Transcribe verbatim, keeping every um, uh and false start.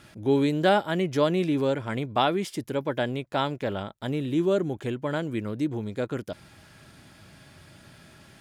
गोविंदा आनी Johnny liver हांणी बावीस चित्रपटांनी काम केलां आनी लिव्हर मुखेलपणान विनोदी भुमिका करता.